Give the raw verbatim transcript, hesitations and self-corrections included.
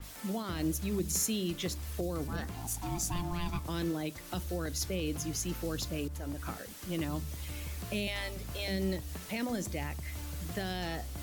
wands, you would see just four wands. In the same way that on like a four of spades, you see four spades on the card, you know? And in Pamela's deck, the